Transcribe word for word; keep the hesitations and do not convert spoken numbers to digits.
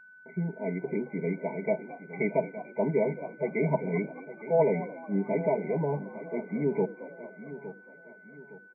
天誒要表示理解㗎。其實咁樣係幾合理，過嚟唔使隔離啊嘛，你只要做。